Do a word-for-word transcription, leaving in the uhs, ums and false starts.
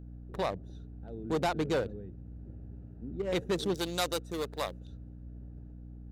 clubs, would that be good? Yes, if this was another two of clubs?